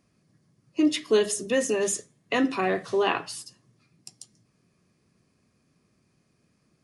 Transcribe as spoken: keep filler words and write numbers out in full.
Hinchcliffe's business empire collapsed.